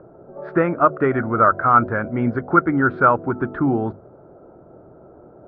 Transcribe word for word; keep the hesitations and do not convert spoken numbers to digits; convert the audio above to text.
Staying updated with our content means equipping yourself with the tools